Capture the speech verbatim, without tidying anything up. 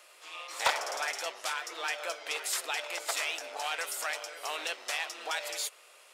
Act like a bop, like a bitch, like a J. Waterfront on the back, watch me.